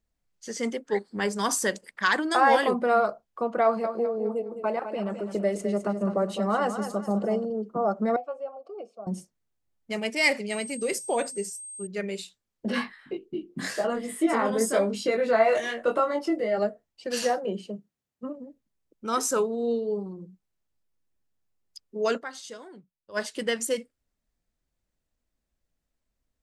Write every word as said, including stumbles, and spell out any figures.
sessenta e pouco. Mas, nossa, caro não, Ai, óleo. comprar, comprar o Rio o Rio vale a pena, porque daí você já tá com um potinho lá, você só compra e coloca. Minha mãe fazia muito isso antes. Minha mãe tem, é, minha mãe tem dois potes desse do de ameixa. Ela é viciada, então o cheiro já é, é totalmente dela. Cheiro de ameixa. Uhum. Nossa, o... o óleo paixão, eu acho que deve ser